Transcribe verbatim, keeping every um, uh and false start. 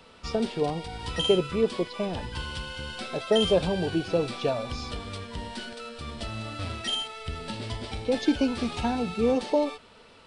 Sunchuang and get a beautiful tan. My friends at home will be so jealous. Don't you think me kind of beautiful?